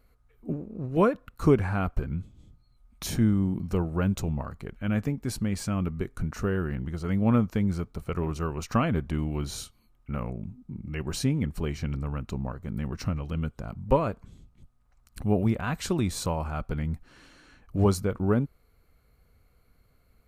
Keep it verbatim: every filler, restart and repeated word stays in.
what could happen to the rental market? And I think this may sound a bit contrarian, because I think one of the things that the Federal Reserve was trying to do was, you know, they were seeing inflation in the rental market and they were trying to limit that. But what we actually saw happening was that rent